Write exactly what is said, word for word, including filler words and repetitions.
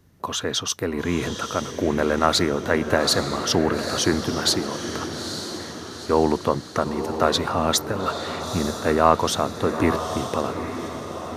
Ko seisoskeli riihen takana kuunnellen asioita itäisen maan suurilta syntymäsijoilta. Joulutontta niitä taisi haastella niin, että Jaako saattoi pirttiin palata.